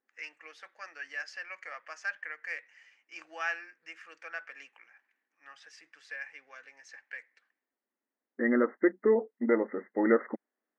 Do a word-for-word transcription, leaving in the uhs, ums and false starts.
E incluso cuando ya sé lo que va a pasar, creo que igual disfruto la película. No sé si tú seas igual en ese aspecto. En el aspecto de los spoilers,